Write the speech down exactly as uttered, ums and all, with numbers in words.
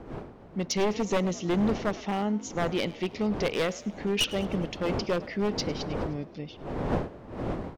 Mithilfe seines Linde-Verfahrens war die Entwicklung der ersten Kühlschränke mit heutiger Kühltechnik möglich.